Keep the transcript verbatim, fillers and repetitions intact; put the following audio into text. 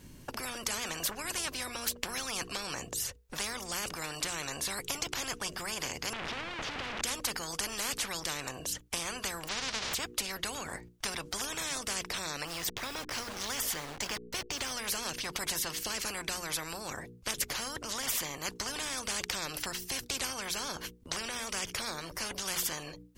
Lab-grown diamonds worthy of your most brilliant moments. Their lab-grown diamonds are independently graded and identical to natural diamonds, and they're ready to ship to your door. Go to Blue Nile dot com and use promo code LISTEN to get fifty dollars off your purchase of five hundred dollars or more. That's code LISTEN at Blue Nile dot com for fifty dollars off. Blue Nile dot com, code LISTEN.